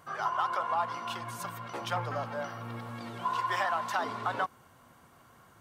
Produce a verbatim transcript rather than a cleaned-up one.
I'm not gonna lie to you kids, it's a f***ing jungle out there. Keep your head on tight. I know.